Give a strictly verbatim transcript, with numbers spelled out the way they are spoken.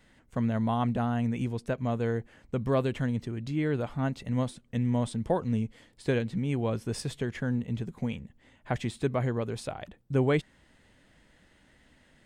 from their mom dying, the evil stepmother, the brother turning into a deer, the hunt, and most and most importantly, stood out to me was the sister turned into the queen, how she stood by her brother's side. The way